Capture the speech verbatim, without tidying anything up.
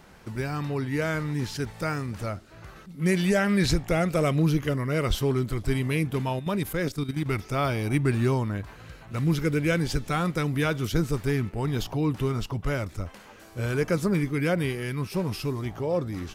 Abbiamo gli anni settanta. Negli anni settanta la musica non era solo intrattenimento, ma un manifesto di libertà e ribellione. La musica degli anni settanta è un viaggio senza tempo, ogni ascolto è una scoperta. Eh, le canzoni di quegli anni non sono solo ricordi,